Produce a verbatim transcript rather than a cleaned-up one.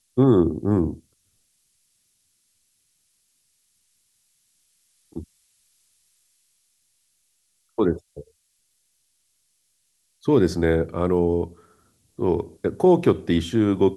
うん、うん。そうです。そうですね。あの、そう、皇居って一周ご